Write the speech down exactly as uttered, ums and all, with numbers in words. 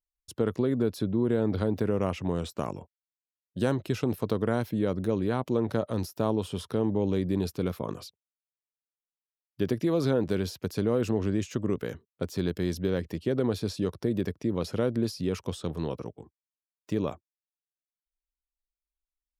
Sperklaidą atsidūrė ant Hunterio rašomojo stalo. Jam kišant fotografiją atgal į aplanką, ant stalo suskambo laidinis telefonas. Detektyvas Hunteris, specialioji žmogžudysčių grupė, atsiliepė jis beveik tikėdamasis, jog tai detektyvas Radlis ieško savo nuotraukų. Tyla.